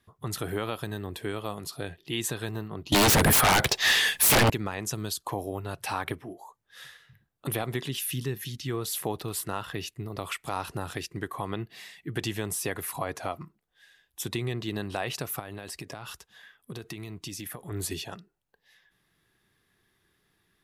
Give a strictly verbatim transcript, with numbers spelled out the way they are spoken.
unsere Hörerinnen und Hörer, unsere Leserinnen und Leser gefragt für ein gemeinsames Corona-Tagebuch. Und wir haben wirklich viele Videos, Fotos, Nachrichten und auch Sprachnachrichten bekommen, über die wir uns sehr gefreut haben. Zu Dingen, die Ihnen leichter fallen als gedacht oder Dingen, die Sie verunsichern.